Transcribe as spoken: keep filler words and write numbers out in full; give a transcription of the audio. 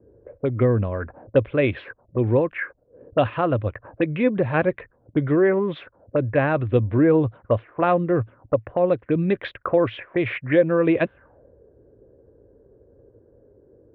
The gurnard, the plaice, the roach, the halibut, the gibbed haddock, the grills, the dab, the brill, the flounder, the pollock, the mixed coarse fish generally, and